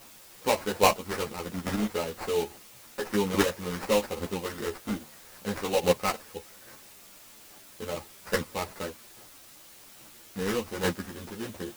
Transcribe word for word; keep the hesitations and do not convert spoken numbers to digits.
talk to this laptop here doesn't have a D V D drive, so it's the only way I can install something is over U S B, and it's a lot more practical than a sync flash drive. There you go, so now put it into the intake.